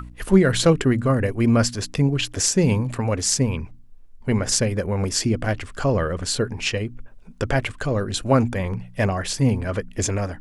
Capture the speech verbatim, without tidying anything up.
If we are so to regard it, we must distinguish the seeing from what is seen. We must say that when we see a patch of color of a certain shape, the patch of color is one thing and our seeing of it is another.